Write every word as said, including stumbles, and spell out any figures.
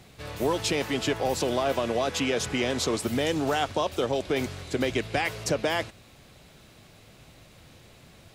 World Championship also live on Watch E S P N. So as the men wrap up, they're hoping to make it back to back.